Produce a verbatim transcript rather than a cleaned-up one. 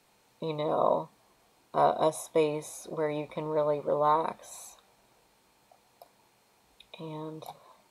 you know, a, a space where you can really relax. And